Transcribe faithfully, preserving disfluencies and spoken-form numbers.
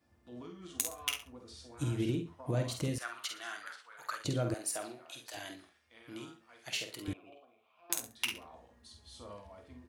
ibiri wagitezamu kinana ukagibaganizamo itanu ni ashatu n'ibiri.